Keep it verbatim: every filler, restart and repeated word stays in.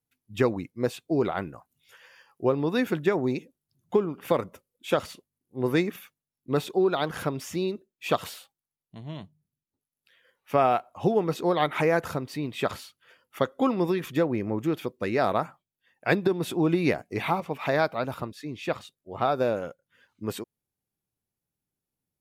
جوي مسؤول عنه. والمضيف الجوي كل فرد شخص مضيف مسؤول عن خمسين شخص، فهو مسؤول عن حياة خمسين شخص. فكل مضيف جوي موجود في الطيارة عنده مسؤولية يحافظ حياة على خمسين شخص، وهذا مسؤول